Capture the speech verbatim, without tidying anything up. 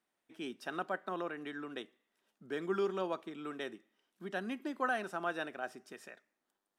చెన్నపట్నంలో రెండు ఇళ్లుండేవి, బెంగుళూరులో ఒక ఇల్లు ఉండేది. వీటన్నిటినీ కూడా ఆయన సమాజానికి రాసిచ్చేశారు.